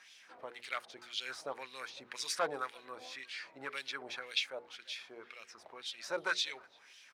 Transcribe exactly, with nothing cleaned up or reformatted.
pani Krawczyk, że jest na wolności, pozostanie na wolności i nie będzie musiała świadczyć pracy społecznej. Serdecznie